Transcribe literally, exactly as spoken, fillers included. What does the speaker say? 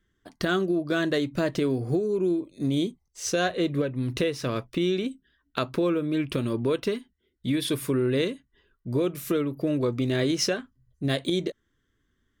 Tangu Uganda ipate uhuru ni Sir Edward Mutesa wa pili, Apollo Milton Obote, Yusuf Lule, Godfrey Lukungwa Binaisa na Ida